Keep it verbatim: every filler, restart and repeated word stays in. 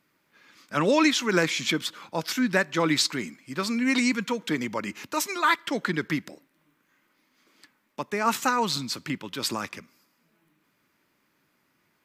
And all his relationships are through that jolly screen. He doesn't really even talk to anybody. Doesn't like talking to people. But there are thousands of people just like him.